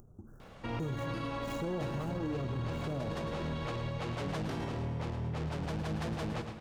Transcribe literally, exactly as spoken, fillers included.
so highly of himself.